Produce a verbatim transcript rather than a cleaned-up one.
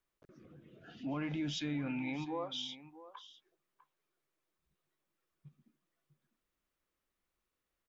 What did you say your name was?